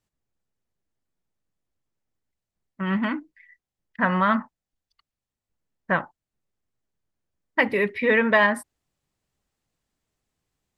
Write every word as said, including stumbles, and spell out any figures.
Hı hı. Tamam. Tamam. Hadi öpüyorum ben.